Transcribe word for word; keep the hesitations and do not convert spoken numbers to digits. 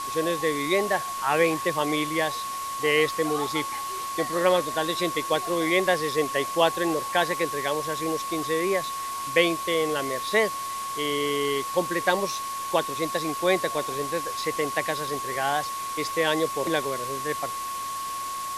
Soluciones de vivienda a veinte familias de este municipio. De un programa total de ochenta y cuatro viviendas, sesenta y cuatro en Norcasia que entregamos hace unos quince días, veinte en La Merced. Eh, completamos cuatrocientas cincuenta, cuatrocientas setenta casas entregadas este año por la gobernación del departamento.